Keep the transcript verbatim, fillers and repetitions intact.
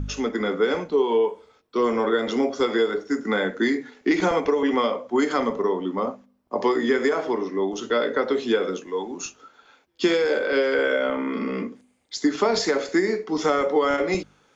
με την ΕΔΕΜ, το, τον οργανισμό που θα διαδεχτεί την ΑΕΠ. Είχαμε πρόβλημα που είχαμε πρόβλημα από, για διάφορους λόγους, εκατό χιλιάδες λόγους. Και ε, στη φάση αυτή που, θα, που ανοίγει